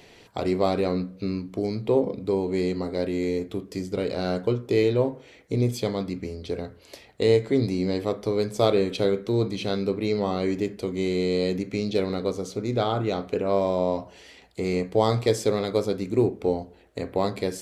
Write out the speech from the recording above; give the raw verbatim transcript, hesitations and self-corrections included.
arrivare a un, un punto dove magari tutti sdrai- eh, col telo iniziamo a dipingere. E quindi mi hai fatto pensare, cioè tu dicendo prima avevi detto che dipingere è una cosa solitaria, però eh, può anche essere una cosa di gruppo, e può anche essere